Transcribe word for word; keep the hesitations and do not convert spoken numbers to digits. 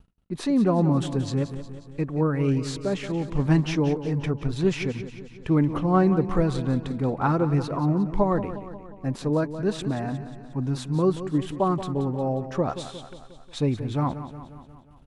It seemed almost as if it were a special provincial interposition to incline the president to go out of his own party and select this man for this most responsible of all trusts, save his own.